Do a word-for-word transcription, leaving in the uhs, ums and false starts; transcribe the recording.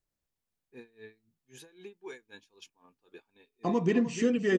Ee, güzelliği bu evden çalışmanın tabii. Hani, Ama e, benim şöyle bir